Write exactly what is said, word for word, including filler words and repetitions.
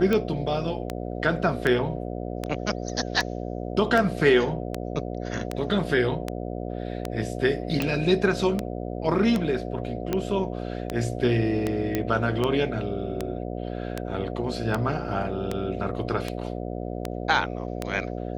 Ruido tumbado, cantan feo, tocan feo, tocan feo, este, y las letras son horribles, porque incluso este, vanaglorian al, al, ¿cómo se llama? Al narcotráfico. Ah, no, bueno.